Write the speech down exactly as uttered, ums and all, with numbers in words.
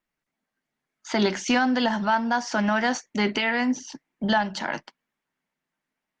Selección de las bandas sonoras de Terence Blanchard.